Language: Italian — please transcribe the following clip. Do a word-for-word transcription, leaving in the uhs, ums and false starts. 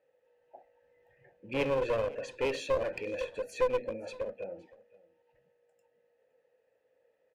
Viene usata spesso anche in associazione con l'aspartame.